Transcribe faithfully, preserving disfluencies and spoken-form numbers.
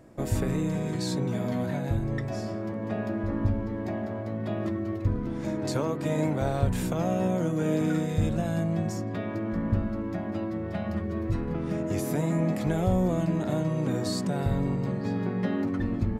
Your face in your hands, talking about faraway lands. You think no one understands.